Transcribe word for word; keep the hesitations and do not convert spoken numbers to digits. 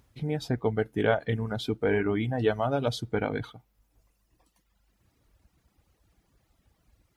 Ignia se convertirá en una superheroína llamada la Super Abeja.